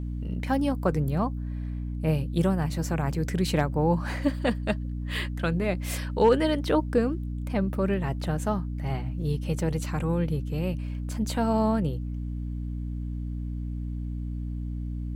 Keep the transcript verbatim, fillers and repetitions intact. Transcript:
편이었거든요. 예, 일어나셔서 라디오 들으시라고. 그런데 오늘은 조금 템포를 낮춰서 네, 이 계절에 잘 어울리게 천천히